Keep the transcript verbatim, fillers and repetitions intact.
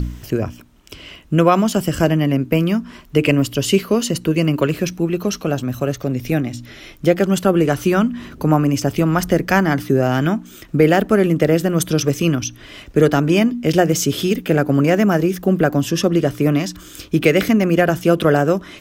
ciudad. No vamos a cejar en el empeño de que nuestros hijos estudien en colegios públicos con las mejores condiciones, ya que es nuestra obligación, como administración más cercana al ciudadano, velar por el interés de nuestros vecinos, pero también es la de exigir que la Comunidad de Madrid cumpla con sus obligaciones y que dejen de mirar hacia otro lado